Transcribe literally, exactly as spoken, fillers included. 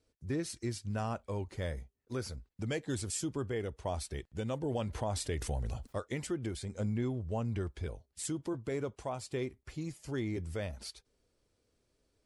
This is not okay. Listen, the makers of Super Beta Prostate, the number one prostate formula, are introducing a new wonder pill, Super Beta Prostate P three Advanced.